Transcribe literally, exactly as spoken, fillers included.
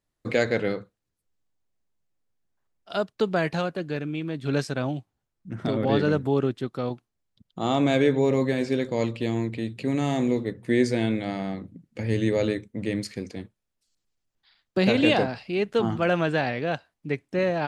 तो क्या कर रहे हो? अब तो बैठा हुआ था, गर्मी में झुलस रहा हूँ। तो बहुत अरे ज़्यादा भाई। बोर हो चुका हूँ। हाँ, मैं भी बोर हो गया इसीलिए कॉल किया हूँ कि क्यों ना हम लोग क्विज एंड पहेली वाले गेम्स खेलते हैं। क्या कहते हो? पहेलिया, ये तो हाँ। बड़ा मज़ा आएगा। देखते हैं